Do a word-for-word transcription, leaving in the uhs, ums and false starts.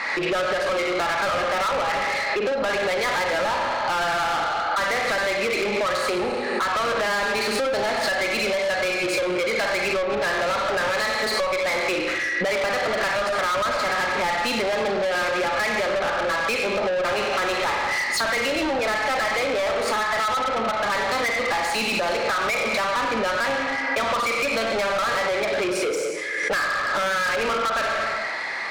Iqbal Jasmul diutarakan oleh Terawan itu paling banyak adalah uh, ada strategi reinforcing atau dan disusul dengan strategi deny strategi yang menjadi strategi dominan dalam penanganan kasus covid sembilan belas daripada pendekatan terawan secara hati-hati dengan menyediakan jalur alternatif untuk mengurangi kepanikan. Strategi ini menyiratkan adanya usaha Terawan untuk mempertahankan reputasi di balik ramai ucapan tindakan yang positif dan penyampaian adanya krisis. Nah, uh, ini merupakan